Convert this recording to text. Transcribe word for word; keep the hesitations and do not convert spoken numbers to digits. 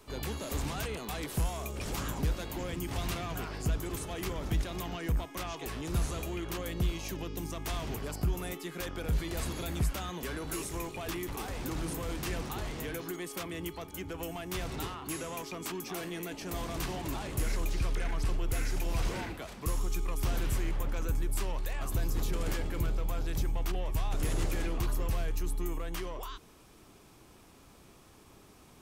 Как будто розмарин, айфон. Мне такое не по нраву. Заберу свое, ведь оно мое по праву. Не назову игрой, я не ищу в этом забаву. Я сплю на этих рэперах, и я с утра не встану. Я люблю свою палитру, люблю свою детку. Я люблю весь храм, я не подкидывал монетку. Не давал шанс случаю, не начинал рандомно. Я шел тихо прямо, чтобы дальше было громко. Бро хочет прославиться и показать лицо. Останься человеком, это важнее, чем бабло. Я не верю в их слова, я чувствую вранье.